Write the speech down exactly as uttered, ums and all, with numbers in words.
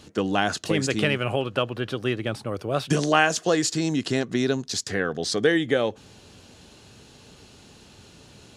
The last place team that team. can't even hold a double-digit lead against Northwestern. The last place team, you can't beat them. Just terrible. So there you go.